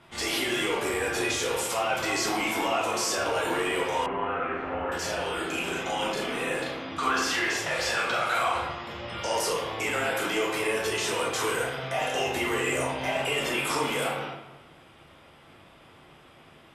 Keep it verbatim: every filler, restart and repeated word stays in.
To hear the Opie and Anthony Show five days a week live on satellite radio, online, tablet, or even on demand, go to Sirius X M dot com. Also, interact with the Opie and Anthony Show on Twitter, at Opie Radio, at Anthony Cunha.